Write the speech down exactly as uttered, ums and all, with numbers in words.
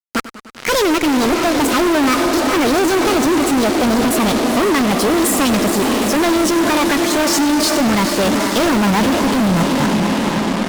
彼の中に眠っていた才能は他の友人たる人物によって見出され、ボンバンがじゅういっさいの時、その友人から学費を支援してもらって絵を学ぶことになった。